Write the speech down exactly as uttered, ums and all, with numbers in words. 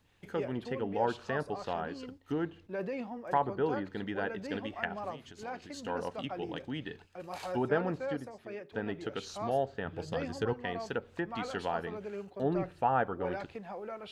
Because when you take a large sample size, a good probability is going to be that it's going to be half of each as long as we start off equal like we did. But then when students, then they took a small sample size, they said, okay, instead of fifty surviving, only five are going to